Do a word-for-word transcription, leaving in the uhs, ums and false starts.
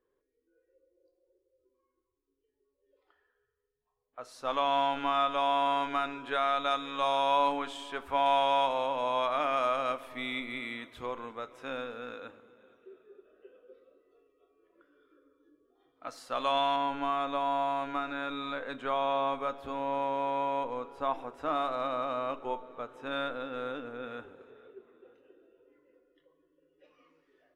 السلام على من جعل الله الشفاء في تربته. السلام على من الإجابة تحت قبته.